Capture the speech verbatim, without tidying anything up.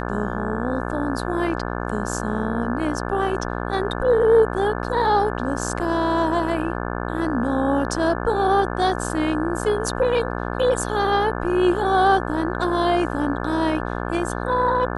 The hawthorn's white, the sun is bright, and blue the cloudless sky. And not a bird that sings in spring is happier than I, than I is happier.